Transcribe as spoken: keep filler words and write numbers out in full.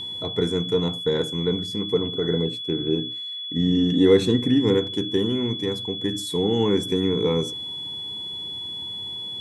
apresentando a festa, não lembro se não foi num programa de T V. E, e eu achei incrível, né? Porque tem, o- tem as competições, tem as,